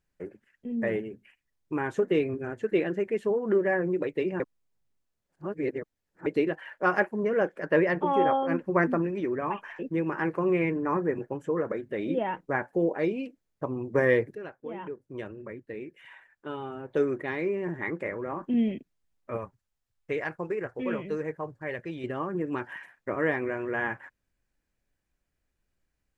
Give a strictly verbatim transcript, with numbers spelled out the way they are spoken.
Ừ. Thì mà số tiền số tiền anh thấy cái số đưa ra như bảy tỷ hả? Hết việc thì bảy tỷ là à, anh không nhớ là tại vì anh cũng chưa đọc, Ờ, anh không quan tâm đến cái vụ đó, nhưng mà anh có nghe nói về một con số là bảy tỷ dạ, và cô ấy cầm về, tức là cô ấy dạ, được nhận bảy tỷ ờ, từ cái hãng kẹo đó. ừ, Ờ, thì anh không biết là cô ừ, có đầu tư hay không hay là cái gì đó, nhưng mà rõ ràng rằng là